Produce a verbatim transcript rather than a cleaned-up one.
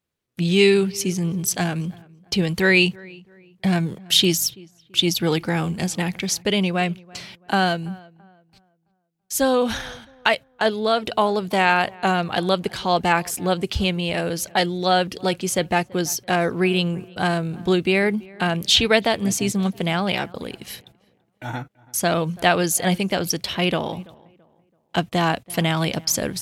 You, seasons um, two and three. Um, she's she's really grown as an actress. But anyway, um, so I I loved all of that. Um, I loved the callbacks, loved the cameos. I loved, like you said, Beck was uh, reading um, Bluebeard. Um, she read that in the season one finale, I believe. Uh-huh. So that was, and I think that was the title of that finale episode.